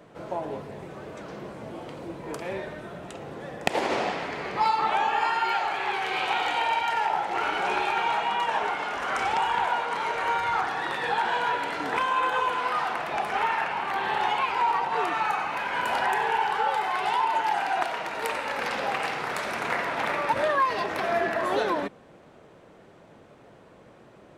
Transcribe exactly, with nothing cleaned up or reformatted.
Power.